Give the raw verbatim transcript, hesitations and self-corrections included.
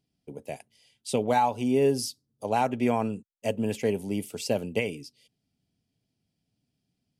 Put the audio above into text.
with that. So while he is allowed to be on administrative leave for seven days,